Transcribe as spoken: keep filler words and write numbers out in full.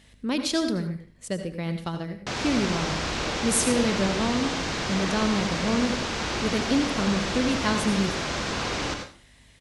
My children, said the grandfather, here you are. Monsieur le Baron and Madame la Baronne, with an income of thirty thousand livres.